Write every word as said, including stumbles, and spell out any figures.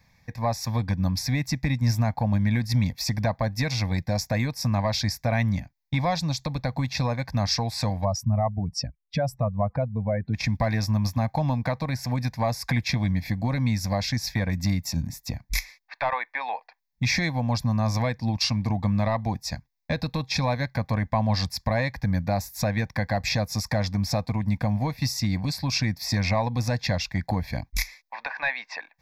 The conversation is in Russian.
вас в выгодном свете перед незнакомыми людьми, всегда поддерживает и остается на вашей стороне. И важно, чтобы такой человек нашелся у вас на работе. Часто адвокат бывает очень полезным знакомым, который сводит вас с ключевыми фигурами из вашей сферы деятельности. Второй пилот. Еще его можно назвать лучшим другом на работе. Это тот человек, который поможет с проектами, даст совет, как общаться с каждым сотрудником в офисе и выслушает все жалобы за чашкой кофе. Вдохновитель.